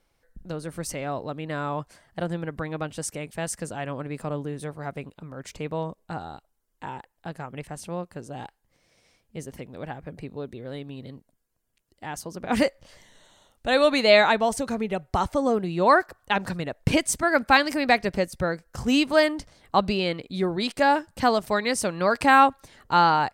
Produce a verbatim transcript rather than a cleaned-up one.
Those are for sale. Let me know. I don't think I'm going to bring a bunch of Skankfest because I don't want to be called a loser for having a merch table uh, at a comedy festival, because that is a thing that would happen. People would be really mean and assholes about it. But I will be there. I'm also coming to Buffalo, New York. I'm coming to Pittsburgh. I'm finally coming back to Pittsburgh. Cleveland. I'll be in Eureka, California, so NorCal. Uh,